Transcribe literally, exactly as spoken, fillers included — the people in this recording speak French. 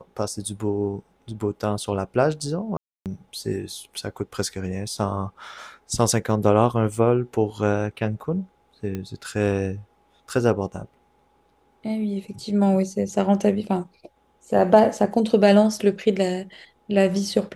passer du beau, du beau temps sur la plage, disons. C'est, ça coûte presque rien, cent, cent cinquante dollars un vol pour euh, Cancun. C'est, c'est très, très abordable. Eh oui, effectivement, oui, c'est, ça rentabilise, enfin, ça, ba- ça contrebalance le prix de la, la vie sur